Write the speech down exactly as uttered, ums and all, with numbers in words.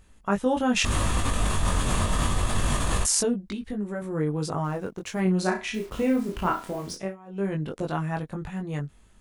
I thought I should... So deep in reverie was I that the train was actually clear of the platforms ere I learned that I had a companion.